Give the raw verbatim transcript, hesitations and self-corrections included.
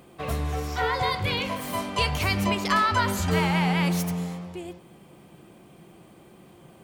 Allerdings, ihr kennt mich aber schlecht.